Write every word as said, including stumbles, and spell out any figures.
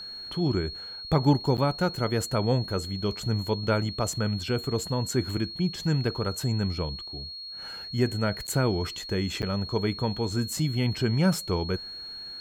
Tury. Pagórkowata, trawiasta łąka z widocznym w oddali pasmem drzew rosnących w rytmicznym, dekoracyjnym rządku. Jednak całość tej sielankowej kompozycji wieńczy miasto obecne.